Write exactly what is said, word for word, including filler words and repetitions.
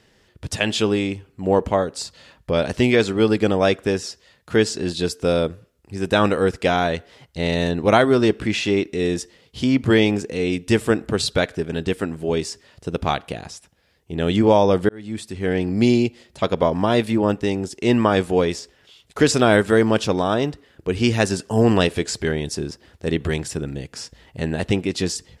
potentially more parts. But I think you guys are really going to like this. Chris is just the, he's a down-to-earth guy. And what I really appreciate is he brings a different perspective and a different voice to the podcast. You know, you all are very used to hearing me talk about my view on things in my voice. Chris and I are very much aligned, but he has his own life experiences that he brings to the mix. And I think it just